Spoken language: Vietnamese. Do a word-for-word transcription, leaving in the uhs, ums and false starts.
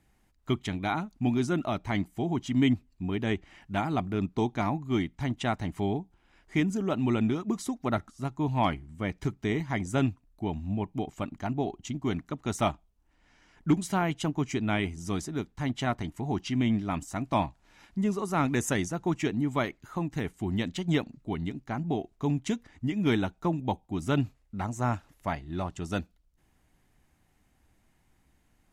Cực chẳng đã, một người dân ở thành phố Hồ Chí Minh mới đây đã làm đơn tố cáo gửi thanh tra thành phố, khiến dư luận một lần nữa bức xúc và đặt ra câu hỏi về thực tế hành dân của một bộ phận cán bộ chính quyền cấp cơ sở. Đúng sai trong câu chuyện này rồi sẽ được thanh tra thành phố Hồ Chí Minh làm sáng tỏ, nhưng rõ ràng để xảy ra câu chuyện như vậy không thể phủ nhận trách nhiệm của những cán bộ, công chức, những người là công bộc của dân, đáng ra phải lo cho dân.